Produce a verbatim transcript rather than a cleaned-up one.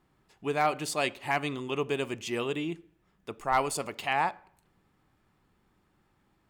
without just like having a little bit of agility, the prowess of a cat.